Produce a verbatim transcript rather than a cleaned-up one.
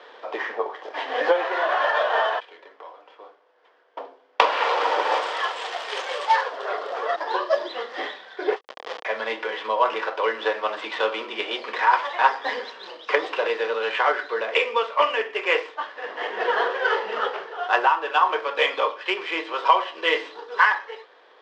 Hatte ich schon Hochzeit. Stell den Bauern vor. Kann man nicht böse mal ordentlicher Tollen sein, wenn er sich so eine windige Hitten kauft? Künstler ist oder ein Schauspieler, irgendwas Unnötiges. Allein der Name von dem da, Stiefschiss, was hast denn das? Ha?